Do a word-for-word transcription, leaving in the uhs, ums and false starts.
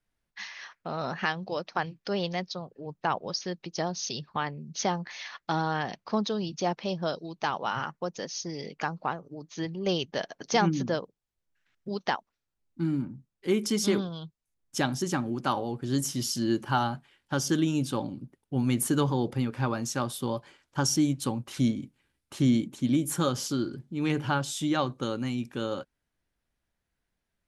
呃韩国团队那种舞蹈，我是比较喜欢像呃空中瑜伽配合舞蹈啊，或者是钢管舞之类的这样子嗯的舞蹈。嗯，诶，这些嗯讲是讲舞蹈哦，可是其实它它是另一种，我每次都和我朋友开玩笑说，它是一种体体体力测试，因为它需要的那一个